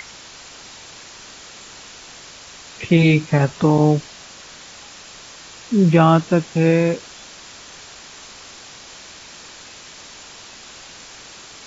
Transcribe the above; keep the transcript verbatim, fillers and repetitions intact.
ठीक है तो जहाँ तक है